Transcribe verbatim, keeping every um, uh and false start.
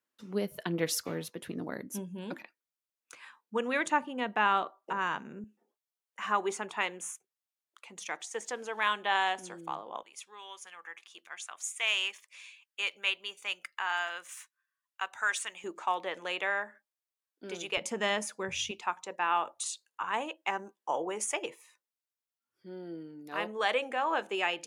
With underscores between the words. Mm-hmm. Okay. When we were talking about um, how we sometimes construct systems around us mm. or follow all these rules in order to keep ourselves safe, it made me think of a person who called in later. Mm. Did you get to this where she talked about, I am always safe. Hmm, nope. I'm letting go of the idea